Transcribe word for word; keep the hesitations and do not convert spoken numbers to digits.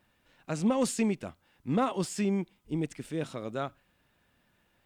אז מה עושים איתה? מה עושים עם התקפי החרדה?